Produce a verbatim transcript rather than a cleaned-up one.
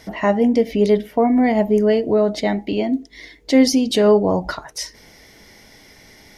having defeated former heavyweight world champion Jersey Joe Walcott.